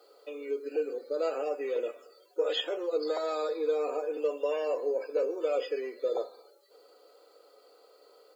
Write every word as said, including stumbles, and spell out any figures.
يضلله فلا هادي له وأشهد أن لا إله إلا الله وحده لا شريك له